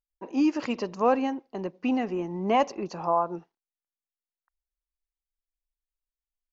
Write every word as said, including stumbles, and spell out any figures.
In ivichheid te duorjen en de pine wie net út te hâlden.